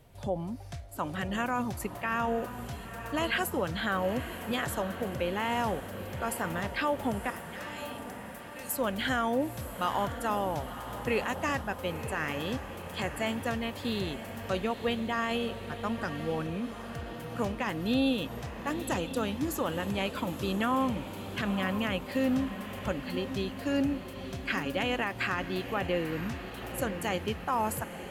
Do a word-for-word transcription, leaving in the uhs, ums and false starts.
ผมสองพันห้าร้อยหกสิบเก้าและถ้าสวนเฮาเนี่ยทรงผมไปแล้วก็สามารถเข้าโครงการได้สวนเฮาบ่ออกจอหรืออากาศบ่เป็นใจแค่แจ้งเจ้าหน้าที่ก็ยกเว้นได้บ่ต้องกังวลโครงการนี้ตั้งใจจอยให้สวนลำไยของปีน้องทำงานง่ายขึ้นผลผลิตดีขึ้นขายได้ราคาดีกว่าเดิมสนใจติดต่อสัก